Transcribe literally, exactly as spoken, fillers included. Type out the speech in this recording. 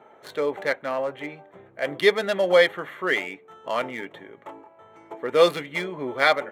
stove technology and given them away for free on YouTube. For those of you who haven't